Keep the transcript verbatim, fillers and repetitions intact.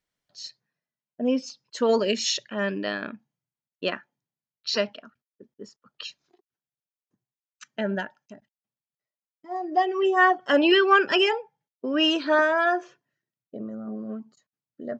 and he's tallish, and uh, yeah, check out this book and that character. And then we have a new one again. We have, give me one moment. Blip.